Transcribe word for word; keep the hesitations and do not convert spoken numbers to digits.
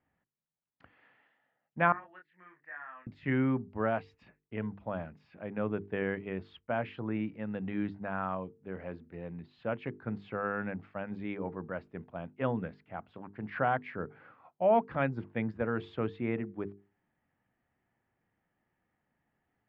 Now let's move down to breast implants. I know that there, especially in the news now, there has been such a concern and frenzy over breast implant illness, capsular contracture, all kinds of things that are associated with